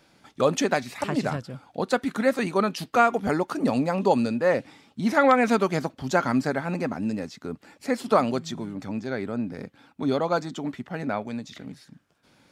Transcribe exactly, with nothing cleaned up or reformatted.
연초에 다시 삽니다. 다시 어차피 그래서 이거는 주가하고 별로 큰 영향도 없는데 이 상황에서도 계속 부자 감세를 하는 게 맞느냐 지금 세수도 안 거치고 음. 경제가 이런데 뭐 여러 가지 조금 비판이 나오고 있는 지점이 있습니다.